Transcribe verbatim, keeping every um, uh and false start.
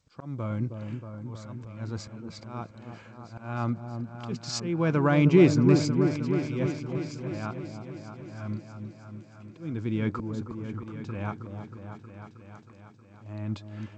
trombone or something, as I said at the start, um, just to see where the range is. And this is the F P out. Um, doing the video course, of course, you put it out, and